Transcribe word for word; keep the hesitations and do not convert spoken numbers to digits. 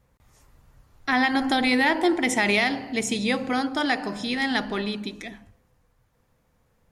A la notoriedad empresarial le siguió pronto la acogida en la política.